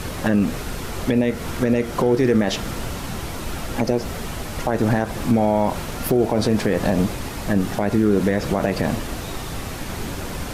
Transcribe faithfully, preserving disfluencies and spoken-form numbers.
and when I when I go to the match, I just try to have more full concentrate and and try to do the best what I can.